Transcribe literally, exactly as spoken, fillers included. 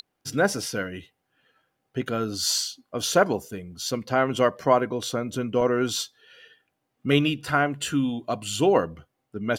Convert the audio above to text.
is necessary because of several things. Sometimes our prodigal sons and daughters may need time to absorb the